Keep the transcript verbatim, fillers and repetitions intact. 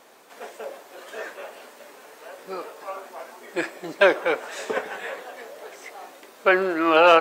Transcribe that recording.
เป็น